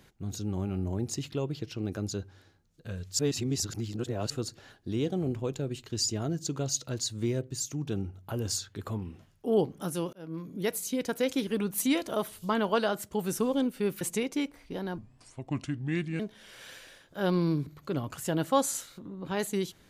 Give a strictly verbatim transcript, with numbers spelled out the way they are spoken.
neunzehnhundertneunundneunzig, glaube ich, jetzt schon eine ganze äh, ziemlich nicht nur der fürs Lehren. Und heute habe ich Christiane zu Gast. Als wer bist du denn alles gekommen? Oh, also ähm, jetzt hier tatsächlich reduziert auf meine Rolle als Professorin für Ästhetik an der Fakultät Medien. Ähm, genau, Christiane Voss heiße ich.